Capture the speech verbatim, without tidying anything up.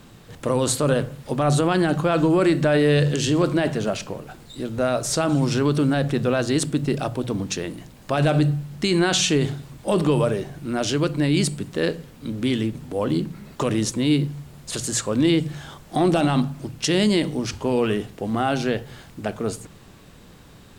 prostore obrazovanja koja govori da je život najteža škola. Jer da samo u životu najprije dolaze ispiti, a potom učenje. Pa da bi ti naši odgovori na životne ispite bili bolji, korisniji, svrsishodniji, onda nam učenje u školi pomaže da kroz